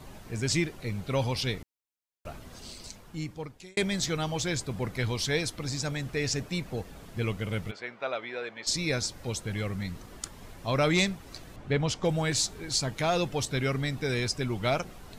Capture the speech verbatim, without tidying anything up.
Es decir, entró José. ¿Y por qué mencionamos esto? Porque José es precisamente ese tipo de lo que representa la vida de Mesías posteriormente. Ahora bien, vemos cómo es sacado posteriormente de este lugar